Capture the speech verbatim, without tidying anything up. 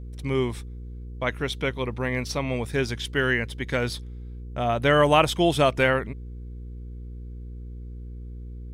move by Chris Pickle to bring in someone with his experience, because uh, there are a lot of schools out there